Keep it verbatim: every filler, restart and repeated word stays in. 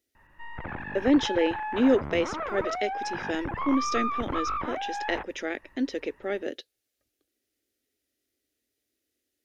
Eventually, New York-based private equity firm Cornerstone Partners purchased Equitrac and took it private.